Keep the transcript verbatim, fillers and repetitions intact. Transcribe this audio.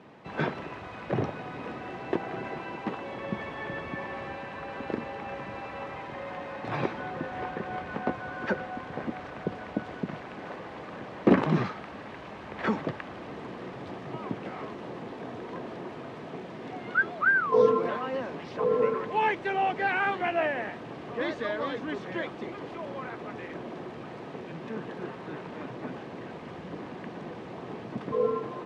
Wait till I get over there! This area is restricted. What happened here?